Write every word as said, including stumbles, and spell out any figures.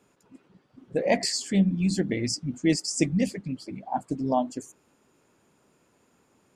The Xstream user base increased significantly after the launch of